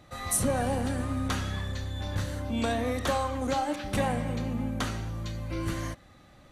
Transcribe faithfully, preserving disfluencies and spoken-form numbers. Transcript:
เธอไม่ต้องรักกัน